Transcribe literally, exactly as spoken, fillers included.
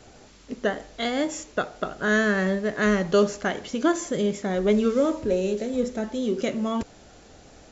the S dot dot ah ah those types because it's like when you role play then you starting you get more